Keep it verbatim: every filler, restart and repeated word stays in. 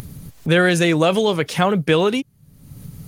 there is a level of accountability